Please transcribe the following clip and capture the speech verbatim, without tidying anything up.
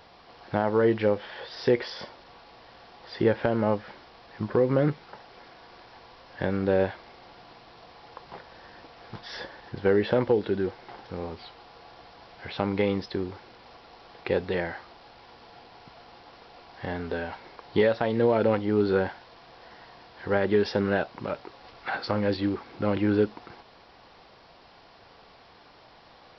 an average of six C F M of improvement, and uh, it's, it's very simple to do. So it's, there's some gains to get there. And uh, yes, I know I don't use a radius inlet, but as long as you don't use it,